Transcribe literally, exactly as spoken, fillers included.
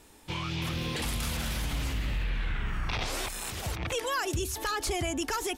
Ti vuoi disfacere di cose